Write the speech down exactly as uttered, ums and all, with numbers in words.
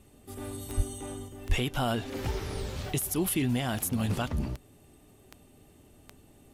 PayPal ist so viel mehr als nur ein Button.